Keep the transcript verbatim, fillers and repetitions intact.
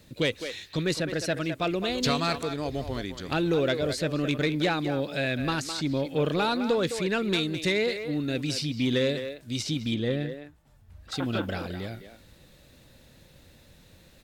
Con me sempre Stefano il Pallomeni. Ciao Marco, di nuovo buon pomeriggio. Allora, caro Stefano, riprendiamo eh, Massimo Orlando e finalmente un visibile visibile Simone Braglia.